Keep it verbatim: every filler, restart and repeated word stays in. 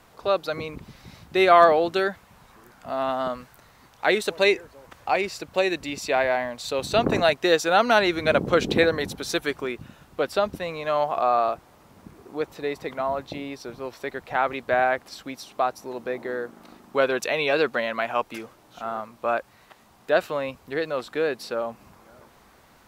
clubs, I mean, they are older. Um, I used to play. I used to play the D C I irons, so something like this, and I'm not even going to push TaylorMade specifically, but something, you know, uh, with today's technologies, there's a little thicker cavity back, the sweet spot's a little bigger, whether it's any other brand might help you. Sure. Um, but definitely, you're hitting those good, so